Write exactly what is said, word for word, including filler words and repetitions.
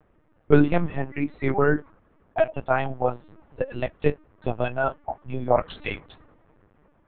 William Henry Seward at the time was the elected governor of New York State.